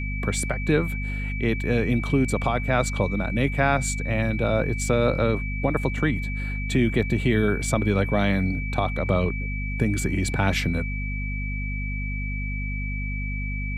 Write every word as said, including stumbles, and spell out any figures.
perspective. It uh, includes a podcast called The Matinee Cast, and uh, it's a, a wonderful treat to get to hear somebody like Ryan talk about things that he's passionate